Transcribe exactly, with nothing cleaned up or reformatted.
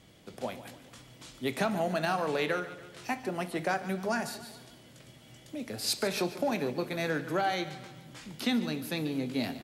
Appointment. You come home an hour later, acting like you got new glasses. Make a special point of looking at her dried kindling thingy again.